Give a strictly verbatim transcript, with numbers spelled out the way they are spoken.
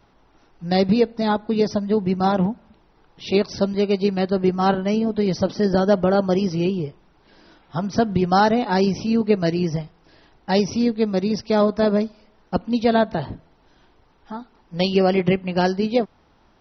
मैं भी अपने आप को ये समझूं बीमार हूं, शेख समझे कि जी मैं तो बीमार नहीं हूं, तो ये सबसे ज्यादा बड़ा मरीज यही है। हम सब बीमार हैं, आईसीयू के मरीज हैं। आईसीयू के मरीज क्या होता है भाई, अपनी चलाता है, हाँ नहीं ये वाली ड्रिप निकाल दीजिए,